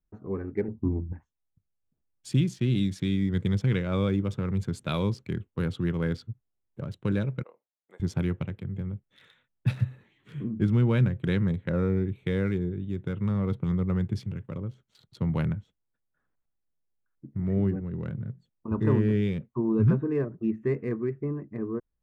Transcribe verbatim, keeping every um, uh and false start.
o las guerras mismas. Sí, sí, y si me tienes agregado ahí vas a ver mis estados que voy a subir de eso. Te va a spoilear, pero necesario para que entiendas. Mm. Es muy buena, créeme. Hair, Hair y, y Eterno Resplandor de una mente sin recuerdos son buenas. Ok, Muy, bueno, muy buenas. una pregunta. Eh, ¿Tú de ujú. casualidad viste Everything Ever